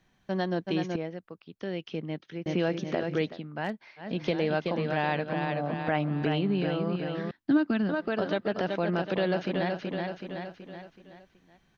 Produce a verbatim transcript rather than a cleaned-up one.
una noticia hace poquito de que Netflix iba a quitar Breaking Bad y que le iba a comprar como Prime Video. No me acuerdo, no me acuerdo otra plataforma, pero al final, final, final, final, final, final.